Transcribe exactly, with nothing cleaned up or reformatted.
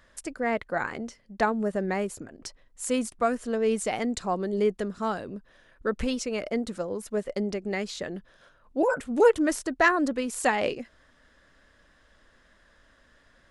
Gradgrind, dumb with amazement, seized both Louisa and Tom and led them home, repeating at intervals with indignation, "What would Mister Bounderby say?"